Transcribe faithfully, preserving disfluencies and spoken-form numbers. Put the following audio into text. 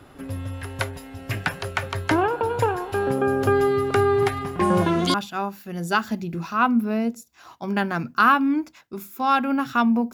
Arsch auf für eine Sache, die du haben willst, um dann am Abend, bevor du nach Hamburg